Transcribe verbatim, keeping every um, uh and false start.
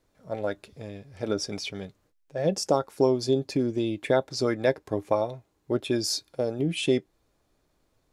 unlike a headless instrument. The headstock flows into the trapezoid neck profile, which is a new shape